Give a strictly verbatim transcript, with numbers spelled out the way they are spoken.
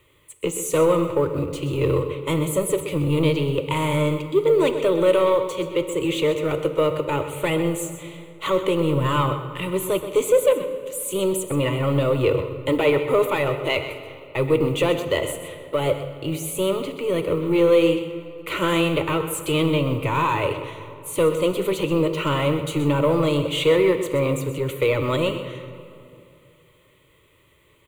is so important to you, and a sense of community, and even like the little tidbits that you share throughout the book about friends helping you out. I was like, this is a, seems, I mean, I don't know you, and by your profile pic, I wouldn't judge this, but you seem to be like a really kind, outstanding guy. So thank you for taking the time to not only share your experience with your family,